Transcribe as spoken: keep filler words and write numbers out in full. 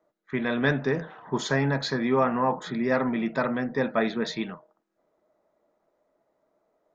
Finalmente, Husayn accedió a no auxiliar militarmente al país vecino.